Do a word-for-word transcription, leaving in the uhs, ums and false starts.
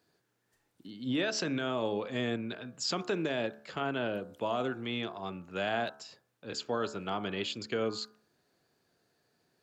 Yes and no, and uh, something that kinda bothered me on that, as far as the nominations goes